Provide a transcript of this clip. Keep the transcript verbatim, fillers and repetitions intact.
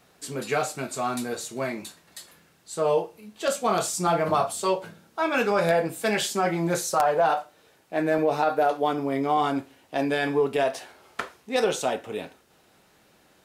Some adjustments on this wing. So you just want to snug them up. So I'm going to go ahead and finish snugging this side up, and then we'll have that one wing on, and then we'll get the other side put in.